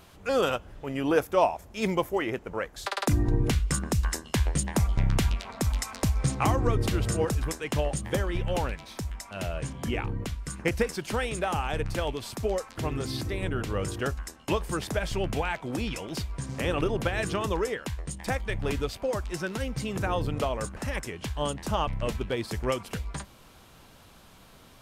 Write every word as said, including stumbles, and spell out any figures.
uh, when you lift off, even before you hit the brakes. Our Roadster Sport is what they call very orange. Uh, yeah. It takes a trained eye to tell the sport from the standard Roadster. Look for special black wheels and a little badge on the rear. Technically, the Sport is a nineteen thousand dollar package on top of the basic Roadster.